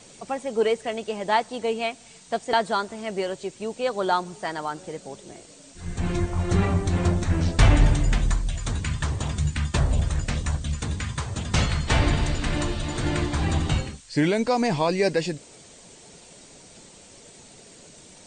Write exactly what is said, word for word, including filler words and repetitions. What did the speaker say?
सफर से गुरेज करने की हिदायत की गई है। तफसीलात जानते हैं ब्यूरो चीफ यू के गुलाम हुसैन अवान की रिपोर्ट में। श्रीलंका में हालिया दहशत